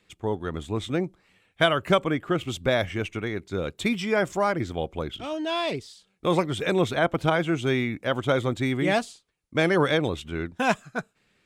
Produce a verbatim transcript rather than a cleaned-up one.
This program is listening. Had our company Christmas bash yesterday at uh, T G I Fridays, of all places. Oh, nice. It was like those endless appetizers they advertise on T V. Yes. Man, they were endless, dude.